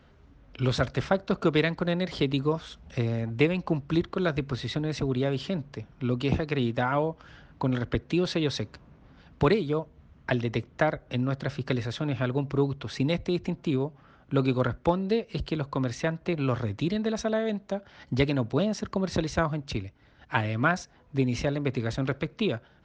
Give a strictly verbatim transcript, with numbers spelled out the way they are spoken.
Los artefactos que operan con energéticos eh, deben cumplir con las disposiciones de seguridad vigentes, lo que es acreditado con el respectivo sello S E C. Por ello, al detectar en nuestras fiscalizaciones algún producto sin este distintivo, lo que corresponde es que los comerciantes los retiren de la sala de venta, ya que no pueden ser comercializados en Chile, además de iniciar la investigación respectiva,